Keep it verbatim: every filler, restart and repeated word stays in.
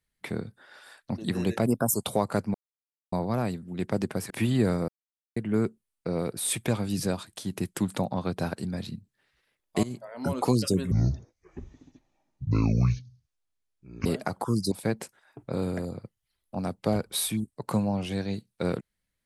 Que, donc, Le il voulait délai. pas dépasser trois, quatre mois. Voilà, il voulait pas dépasser. Puis, euh, le euh, superviseur qui était tout le temps en retard, imagine. Ah, Et à carrément, le cause de lui, superviseur. et Ouais. à cause de fait, euh, on n'a pas su comment gérer euh,